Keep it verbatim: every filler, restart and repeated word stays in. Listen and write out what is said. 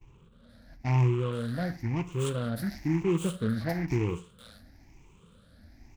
哎哟，莫想啊多啦，你收入才顺风着。